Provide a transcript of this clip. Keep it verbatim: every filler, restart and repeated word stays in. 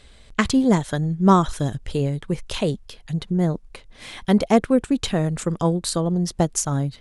At eleven, Martha appeared with cake and milk, and Edward returned from old Solomon's bedside